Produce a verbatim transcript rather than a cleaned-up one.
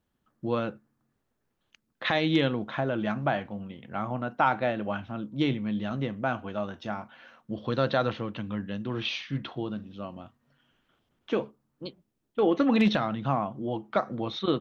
我开夜路开了两百公里，然后呢，大概晚上夜里面两点半回到的家。我回到家的时候，整个人都是虚脱的，你知道吗？就你就我这么跟你讲，你看啊，我刚我是